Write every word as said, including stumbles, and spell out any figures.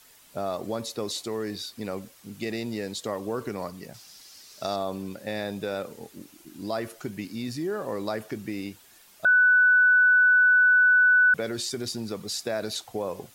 uh, once those stories, you know, get in you and start working on you. Um, and uh, life could be easier, or life could be uh, better citizens of a status quo.